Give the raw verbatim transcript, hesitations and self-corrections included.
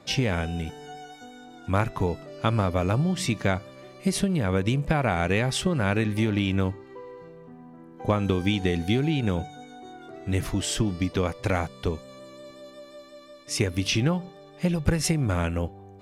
dieci anni. Marco amava la musica e sognava di imparare a suonare il violino. Quando vide il violino, ne fu subito attratto. Si avvicinò e lo prese in mano